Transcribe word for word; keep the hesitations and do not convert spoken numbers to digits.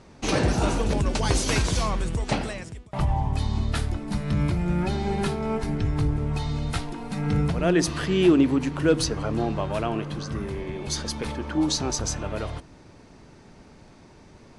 Voilà, l'esprit au niveau du club, c'est vraiment, bah voilà, on est tous des, on se respecte tous, hein, ça c'est la valeur